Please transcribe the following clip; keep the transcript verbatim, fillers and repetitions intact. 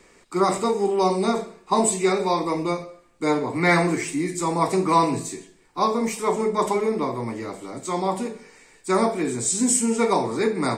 Qıraqda vurulanlar hamısı gəlib Ağdamda bərbaq, məmur işləyir, cəmaatın qanını içir. Ağdam İştiraklı Batalyon da Ağdama gəliblər. Cəmaatı, cənab prezident, sizin üstünüzə qalırız, bu məmur.